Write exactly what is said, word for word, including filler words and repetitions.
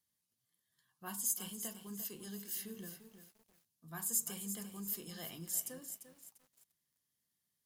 Was ist der Hintergrund für Ihre Gefühle? Was ist der Hintergrund für Ihre Ängste?